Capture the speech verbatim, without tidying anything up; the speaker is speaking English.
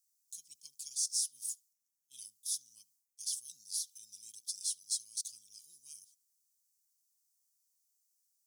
couple of podcasts with, you know, some of my best friends in the lead up to this one, so I was kind of like, oh wow,